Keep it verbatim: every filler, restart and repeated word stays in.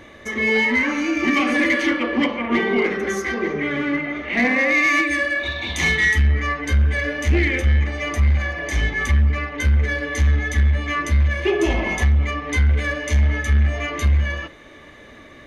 We about to take a trip to Brooklyn real quick. Hey. Yeah.